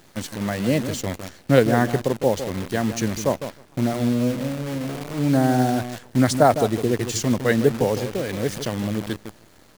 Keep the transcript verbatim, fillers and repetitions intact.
non si fa mai niente, insomma. Noi abbiamo anche proposto, mettiamoci, non so, una, un, una, una statua di quelle che ci sono poi in deposito e noi facciamo manutenzione.